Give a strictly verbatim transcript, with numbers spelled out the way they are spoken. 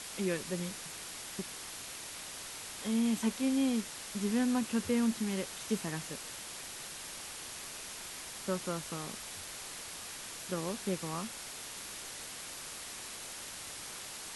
いいよ、何えー、先に自分の拠点を決める。基地探す。そうそうそう。どう敬語は？